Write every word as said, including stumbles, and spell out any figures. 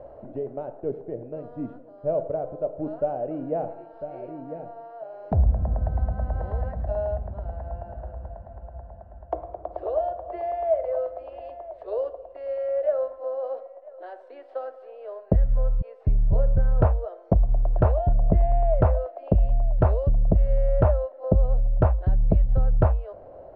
D J Matheus Fernandes é o brabo da putaria. Putaria. Sozinho mesmo que se foda o amor. Solteiro eu vim, solteiro eu vou. Nasci sozinho.